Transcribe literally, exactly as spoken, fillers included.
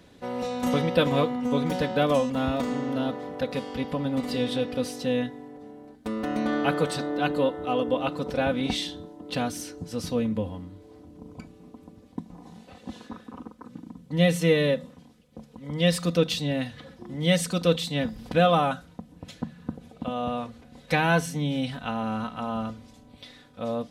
Boh mi tam, Boh mi tak dával na, na také pripomenutie, že proste ako, ako, alebo ako tráviš čas so svojím Bohom. Dnes je neskutočne, neskutočne veľa uh, kázni a, a uh,